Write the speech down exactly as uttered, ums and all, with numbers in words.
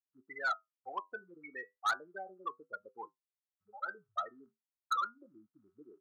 കിട്ടിയ ഹോട്ടൽ മുറിയിലെ അലങ്കാരങ്ങളൊക്കെ കണ്ടപ്പോൾ ഞാനും ഭാര്യയും കണ്ണു നീക്കി നിന്നുപോയി.